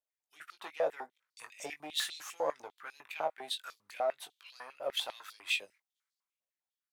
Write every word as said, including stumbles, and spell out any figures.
we put together in A B C form the printed copies of God's plan of salvation.